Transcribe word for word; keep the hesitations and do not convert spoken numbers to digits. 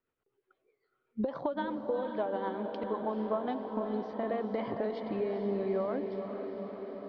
به خودم قول دادم که به عنوان کمیسر بهداشتی نیویورک